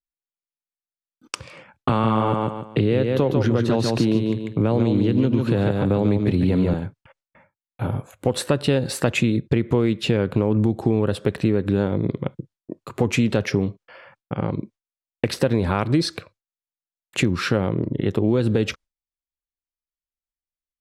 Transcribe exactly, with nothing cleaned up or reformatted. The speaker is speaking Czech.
A je to užívateľsky veľmi jednoduché a veľmi príjemné. V podstate stačí pripojiť k notebooku, respektíve k, k počítaču externý harddisk, či už je to ú es bé